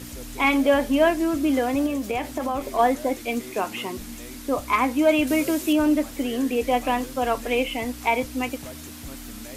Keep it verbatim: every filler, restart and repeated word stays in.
And uh, here we would be learning in depth about all such instructions. So as you are able to see on the screen, data transfer operations, arithmetic